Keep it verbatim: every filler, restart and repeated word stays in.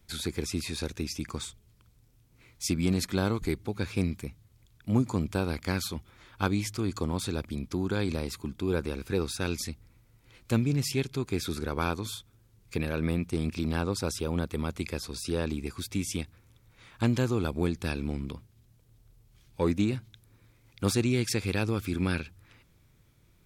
sus ejercicios artísticos. Si bien es claro que poca gente, muy contada acaso, ha visto y conoce la pintura y la escultura de Alfredo Zalce, también es cierto que sus grabados, generalmente inclinados hacia una temática social y de justicia, han dado la vuelta al mundo. Hoy día, no sería exagerado afirmar